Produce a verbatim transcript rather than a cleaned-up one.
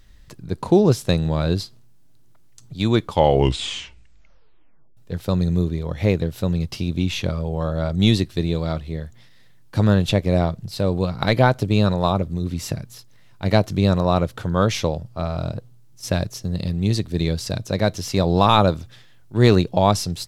The coolest thing was you would call us. They're filming a movie, or hey, they're filming a T V show or a music video out here. Come on and check it out. So uh, I got to be on a lot of movie sets. I got to be on a lot of commercial uh, sets and, and music video sets. I got to see a lot of really awesome stuff.